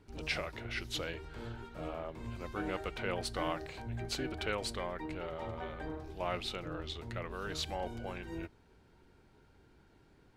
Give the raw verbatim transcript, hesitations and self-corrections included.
a chuck, I should say. Um, and I bring up a tailstock. You can see the tailstock uh, live center is a kind of very small point.